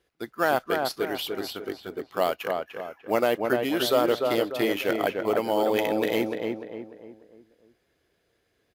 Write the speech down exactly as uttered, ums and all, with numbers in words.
the graphics that are specific to the project. When I produce out of Camtasia, I put them all in a